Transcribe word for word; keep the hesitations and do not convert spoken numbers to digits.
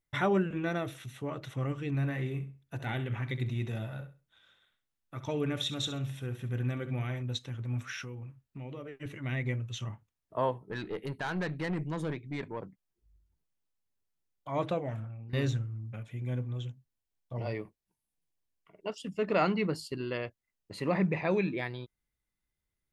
بحاول ان انا في في وقت فراغي ان انا ايه اتعلم حاجه جديده، اقوي نفسي مثلا في في برنامج معين بستخدمه في الشغل. الموضوع بيفرق معايا جامد بصراحه. اه ال... انت عندك جانب نظري كبير برضه. اه طبعا امم. لازم يبقى في جانب نظري طبعا. ايوه، نفس الفكره عندي، بس ال... بس الواحد بيحاول يعني